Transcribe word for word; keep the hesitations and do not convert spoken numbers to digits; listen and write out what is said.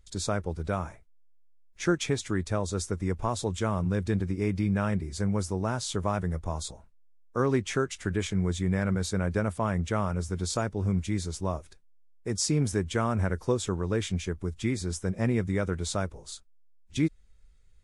disciple to die. Church history tells us that the Apostle John lived into the A D nineties and was the last surviving apostle. Early church tradition was unanimous in identifying John as the disciple whom Jesus loved. It seems that John had a closer relationship with Jesus than any of the other disciples.